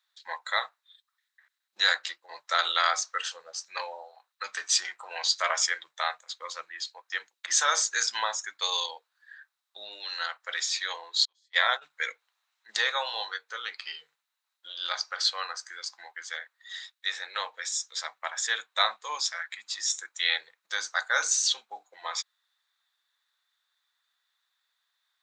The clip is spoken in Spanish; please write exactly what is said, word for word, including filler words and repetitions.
como acá, ya que como tal las personas no, no te exigen como estar haciendo tantas cosas al mismo tiempo. Quizás es más que todo una presión social, pero llega un momento en el que las personas quizás como que se dicen, no, pues, o sea, para hacer tanto, o sea, ¿qué chiste tiene? Entonces acá es un poco más